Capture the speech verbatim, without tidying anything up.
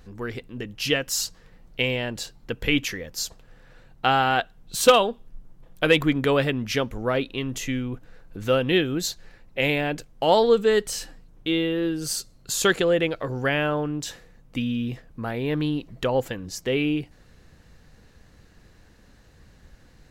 We're hitting the Jets and the Patriots. Uh, so I think we can go ahead and jump right into the news. And all of it is circulating around the Miami Dolphins. They